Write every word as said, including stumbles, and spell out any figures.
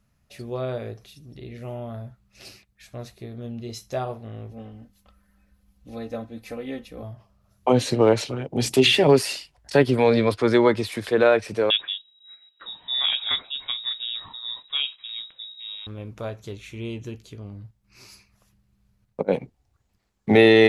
Tu vois, euh, tu- les gens, euh, je pense que même des stars vont, vont, vont être un peu curieux, tu vois. Ouais, c'est vrai, c'est vrai. Mais c'était cher aussi. C'est vrai qu'ils vont, ils vont se poser, ouais, qu'est-ce que tu fais là, et cetera. Même pas à te calculer, d'autres qui vont. Ouais. Mais